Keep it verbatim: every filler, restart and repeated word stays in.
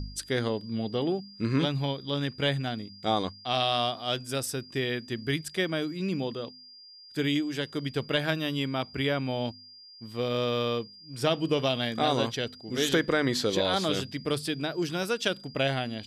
modelu, mm-hmm. len, ho, len je prehnaný. Áno. A, a zase tie, tie britské majú iný model, ktorý už akoby to preháňanie má priamo v zabudované áno. na začiatku. Už vieš, v tej premise vlastne. Áno, že ty proste na, už na začiatku preháňaš.